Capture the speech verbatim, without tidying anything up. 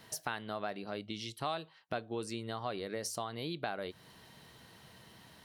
فناوری‌های دیجیتال و گزینه‌های رسانه‌ای برای